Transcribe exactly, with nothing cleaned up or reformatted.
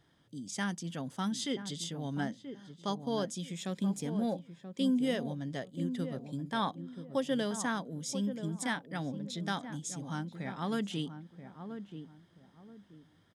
以下几种方式支持我们，包括继续收听节目、订阅我们的 YouTube 频道，或是留下五星评价，让我们知道你喜欢 Queerology。